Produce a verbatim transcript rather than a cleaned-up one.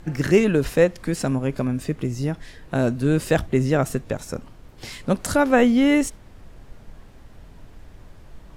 malgré le fait que ça m'aurait quand même fait plaisir euh, de faire plaisir à cette personne. Donc travailler